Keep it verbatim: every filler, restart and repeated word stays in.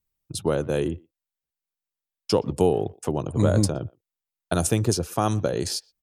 is where they drop the ball, for want of a better mm-hmm. term. And I think as a fan base,